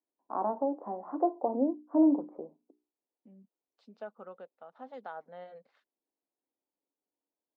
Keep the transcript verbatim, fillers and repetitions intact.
알아서 잘 하겠거니 하는 거지. 음 진짜 그러겠다. 사실 나는